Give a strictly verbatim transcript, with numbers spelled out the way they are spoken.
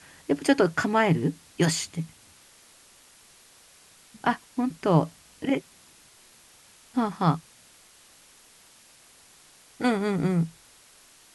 やっぱちょっと構えるよしって。あ、ほんと。で、はあはあ。うんうんうん。